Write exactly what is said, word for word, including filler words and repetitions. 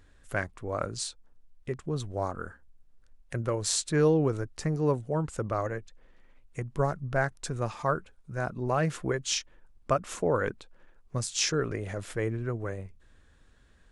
Fact was, it was water, and though still with a tingle of warmth about it, it brought back to the heart that life which, but for it, must surely have faded away.